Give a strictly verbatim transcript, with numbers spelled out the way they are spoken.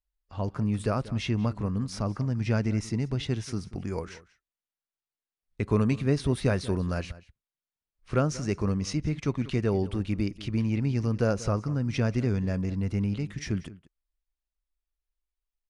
Halkın yüzde altmışı Macron'un salgınla mücadelesini başarısız buluyor. Ekonomik ve sosyal sorunlar. Fransız ekonomisi pek çok ülkede olduğu gibi iki bin yirmi yılında salgınla mücadele önlemleri nedeniyle küçüldü.